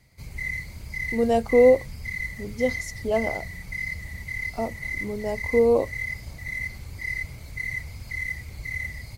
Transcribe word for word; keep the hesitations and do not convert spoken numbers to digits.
Monaco, je vais vous dire ce qu'il y a là. Hop, Monaco.